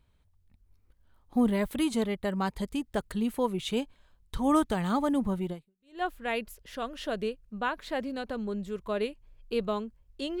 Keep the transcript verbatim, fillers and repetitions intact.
હું રેફ્રિજરેટરમાં થતી તકલીફો વિશે થોડો તણાવ અનુભવી રહ્યો છું। বিল অফ রাইটস সংসদে বাক স্বাধীনতা মঞ্জুর করে এবং ইংল্যান্ড